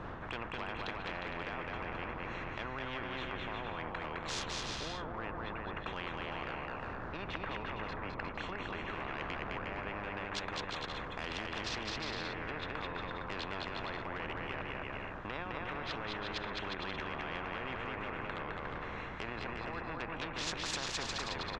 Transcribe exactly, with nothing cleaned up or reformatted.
wrapped in a plastic bag without cleaning and reused the following coats or rinsed with clean water. Each coat must be completely dry before adding the next coat. As you can see here, this coat is not quite ready yet. Now the first layer is completely dry and ready for another coat. It is important that each successive coat